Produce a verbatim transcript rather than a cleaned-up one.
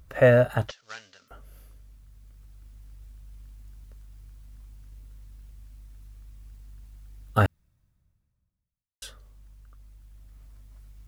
Pair at random. I